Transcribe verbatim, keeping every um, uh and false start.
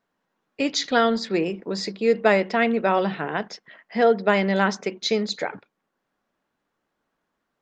Each clown's wig was secured by a tiny bowler hat held by an elastic chin strap.